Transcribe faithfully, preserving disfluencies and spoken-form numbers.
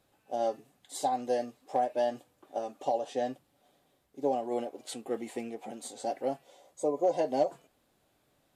um, sanding, prepping, um, polishing. You don't want to ruin it with some grubby fingerprints, et cetera. So we'll go ahead now